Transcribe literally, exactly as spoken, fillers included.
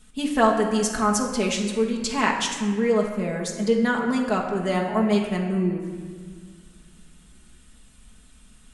He felt that these consultations were detached from real affairs and did not link up with them or make them move.